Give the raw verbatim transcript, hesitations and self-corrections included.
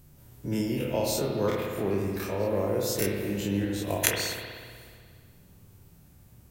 Meade also worked for the Colorado State Engineers Office.